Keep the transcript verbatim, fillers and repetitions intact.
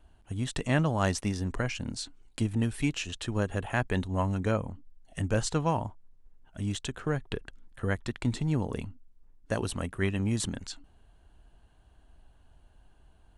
I used to analyze these impressions, give new features to what had happened long ago, and best of all, I used to correct it, correct it continually. That was my great amusement.